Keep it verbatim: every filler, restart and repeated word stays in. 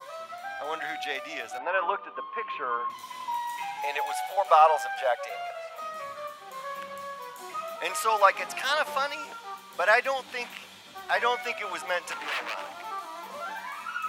I wonder who J D is. And then I looked at the picture, and it was four bottles of Jack Daniels. And so, like, it's kind of funny, but I don't think, I don't think it was meant to be ironic.